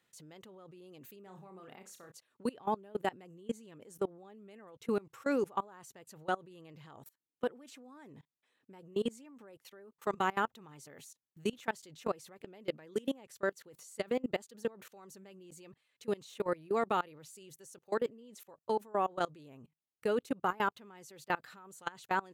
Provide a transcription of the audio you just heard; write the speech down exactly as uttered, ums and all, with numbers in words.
to mental well-being and female hormone experts, we all know that magnesium is the one mineral to improve all aspects of well-being and health. But which one? Magnesium Breakthrough from Bioptimizers, the trusted choice recommended by leading experts with seven best-absorbed forms of magnesium to ensure your body receives the support it needs for overall well-being. Go to bioptimizers dot com slash balance